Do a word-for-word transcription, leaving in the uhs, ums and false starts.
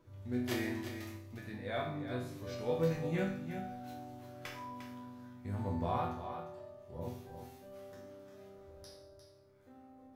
mit den, mit den Erben des Verstorbenen hier. Hier haben wir ein Bad. Wow, wow.